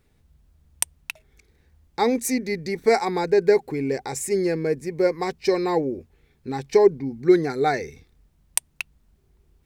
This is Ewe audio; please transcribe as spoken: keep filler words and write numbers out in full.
Aŋutiɖiɖi ƒe amadede koe le asinye medi be matsɔ na wò nàtsɔ ɖu blonyalae.